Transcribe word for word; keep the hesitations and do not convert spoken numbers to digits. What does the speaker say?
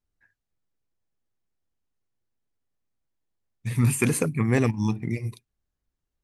بس لسه مكملة والله جامد.